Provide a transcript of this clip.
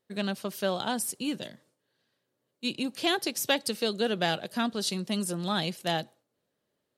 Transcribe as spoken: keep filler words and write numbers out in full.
going to fulfill us either. You, you can't expect to feel good about accomplishing things in life that